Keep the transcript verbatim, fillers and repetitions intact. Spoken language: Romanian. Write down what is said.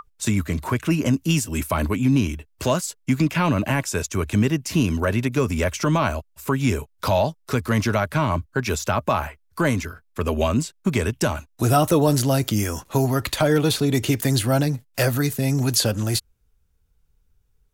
so you can quickly and easily find what you need. Plus, you can count on access to a committed team ready to go the extra mile for you. Call, click Grainger dot com, or just stop by. Grainger, for the ones who get it done. Without the ones like you, who work tirelessly to keep things running, everything would suddenly